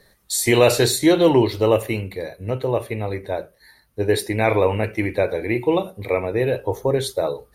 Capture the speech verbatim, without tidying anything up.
Si la cessió de l'ús de la finca no té la finalitat de destinar-la a una activitat agrícola, ramadera o forestal.